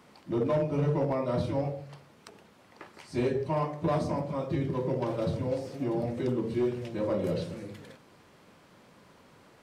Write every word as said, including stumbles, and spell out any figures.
Le nombre de recommandations, c'est trois cent trente et une recommandations qui ont fait l'objet d'évaluation.